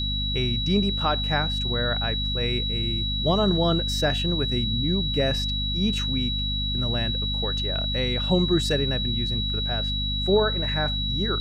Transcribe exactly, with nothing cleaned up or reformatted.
a D and D podcast where I play a one-on-one session with a new guest each week in the land of Kortia, a homebrew setting I've been using for the past four and a half years.